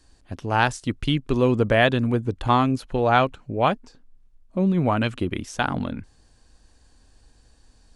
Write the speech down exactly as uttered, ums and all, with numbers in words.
At last you peep below the bed, and with the tongs pull out, what? Only one of Gibbey's salmon.